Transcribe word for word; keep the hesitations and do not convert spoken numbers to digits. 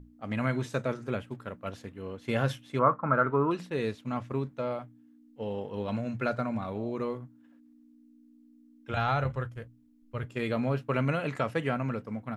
A mí no me gusta tanto el azúcar, parce. Yo, si, es, az- si voy a comer algo dulce, es una fruta o, o digamos un plátano maduro. Claro, porque, porque digamos, por lo menos el café yo ya no me lo tomo con